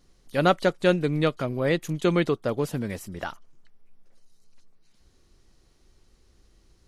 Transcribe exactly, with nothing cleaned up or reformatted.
연합작전 능력 강화에 중점을 뒀다고 설명했습니다.